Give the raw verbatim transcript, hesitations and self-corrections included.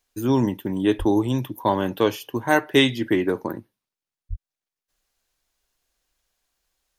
زور میتونی یه توهین تو کامنتاش تو هر پیجی پیدا کنی.